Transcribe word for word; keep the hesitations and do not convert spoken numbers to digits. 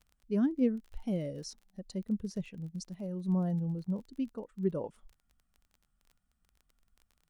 The idea of pears had taken possession of Mister Hale's mind and was not to be got rid of.